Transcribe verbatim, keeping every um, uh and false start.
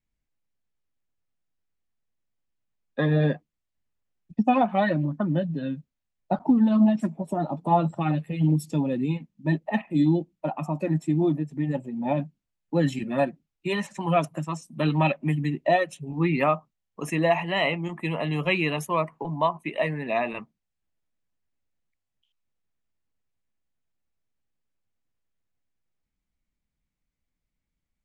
آه، بصراحة يا محمد، آه، أقول لهم لا تبحثوا عن أبطال خارقين مستوردين، بل أحيوا الأساطير التي ولدت بين الرمال والجبال. هي ليست مجرد قصص، بل مر- بل مرآة هوية وسلاح ناعم يمكن أن يغير صورة الأمة في أعين العالم.